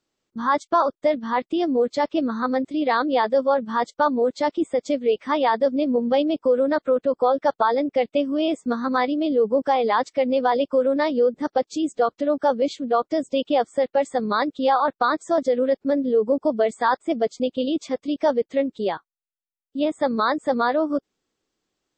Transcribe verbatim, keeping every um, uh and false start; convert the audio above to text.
भाजपा उत्तर भारतीय मोर्चा के महामंत्री राम यादव और भाजपा मोर्चा की सचिव रेखा यादव ने मुंबई में कोरोना प्रोटोकॉल का पालन करते हुए इस महामारी में लोगों का इलाज करने वाले कोरोना योद्धा पच्चीस डॉक्टरों का विश्व डॉक्टर्स डे के अवसर पर सम्मान किया और पाँच सौ जरूरतमंद लोगों को बरसात से बचने के लिए छतरी का वितरण किया। यह सम्मान समारोह